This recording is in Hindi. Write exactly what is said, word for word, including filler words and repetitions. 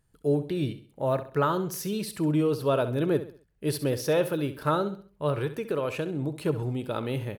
ओटी और प्लान सी स्टूडियोज़ द्वारा निर्मित, इसमें सैफ़ अली खान और ऋतिक रोशन मुख्य भूमिका में हैं।